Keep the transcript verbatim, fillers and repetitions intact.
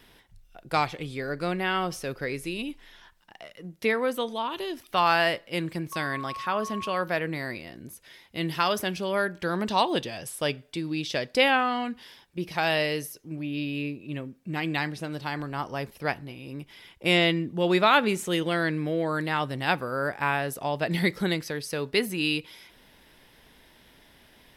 gosh, a year ago now. So crazy. There was a lot of thought and concern, like how essential are veterinarians and how essential are dermatologists? Like, do we shut down because we, you know, ninety-nine percent of the time are not life-threatening? And well, we've obviously learned more now than ever as all veterinary clinics are so busy.